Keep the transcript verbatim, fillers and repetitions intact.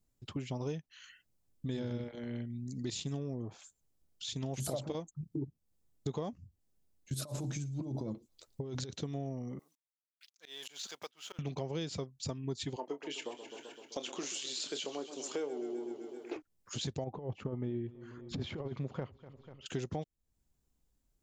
tout, je viendrai. Mais, euh, mais sinon, euh, sinon je pense pas. De quoi ? Tu seras focus boulot, quoi. Ouais, exactement. Et je serai pas tout seul, donc en vrai, ça, ça me motivera un peu plus, tu vois. Enfin, du coup, je serai sûrement avec mon frère ou... Je sais pas encore, tu vois, mais c'est sûr avec mon frère. Parce que je pense